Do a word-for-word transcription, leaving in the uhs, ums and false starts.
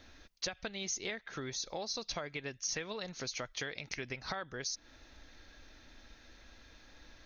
Japanese air crews also targeted civil infrastructure including harbors,